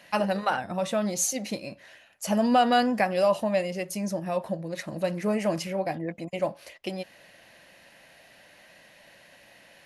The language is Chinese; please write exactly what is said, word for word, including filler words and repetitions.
拉的很满，然后需要你细品，才能慢慢感觉到后面的一些惊悚还有恐怖的成分。你说这种，其实我感觉比那种给你